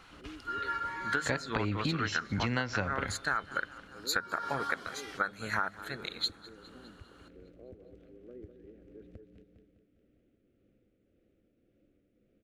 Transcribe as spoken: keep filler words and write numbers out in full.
This Как появились динозавры? Said the organist when he had finished.